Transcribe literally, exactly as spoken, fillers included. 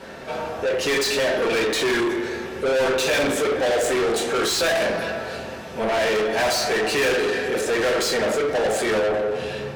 that kids can't relate to, or ten football fields per second. When I asked a kid if they've ever seen a football field,